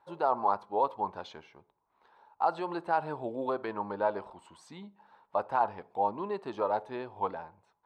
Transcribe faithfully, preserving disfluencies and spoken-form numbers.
او در مطبوعات منتشر شد، از جمله طرح حقوق بین‌الملل خصوصی و طرح قانون تجارت هلند.